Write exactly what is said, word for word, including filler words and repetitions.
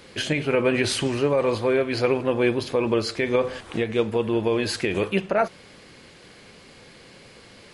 która będzie służyła rozwojowi zarówno województwa lubelskiego, jak i obwodu wołyńskiego. I praca